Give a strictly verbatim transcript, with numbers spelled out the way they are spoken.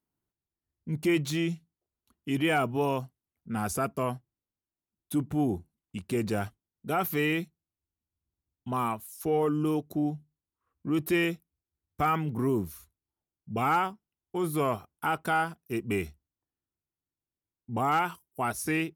Nkeji iri abụọ na asatọ tupu Ikeja. Gafee Mafoloku rute Palm Grove, gbaa ụzọ aka ekpe, gbakwasị